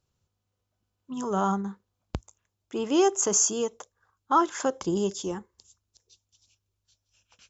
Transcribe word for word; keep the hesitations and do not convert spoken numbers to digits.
милана привет сосед альфа третья